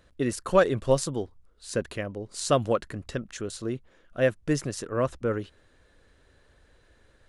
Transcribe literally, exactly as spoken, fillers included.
"It is quite impossible," said Campbell, somewhat contemptuously. "I have business at Rothbury."